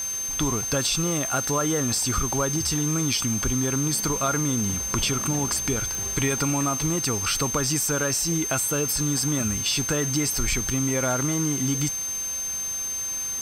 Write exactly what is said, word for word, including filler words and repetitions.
туры. Точнее, от лояльности их руководителей нынешнему премьер-министру Армении, подчеркнул эксперт. При этом он отметил, что позиция России остается неизменной, считает действующего премьера Армении легитимным.